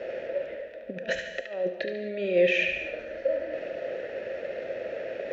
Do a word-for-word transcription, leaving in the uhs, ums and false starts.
Да, ты умеешь.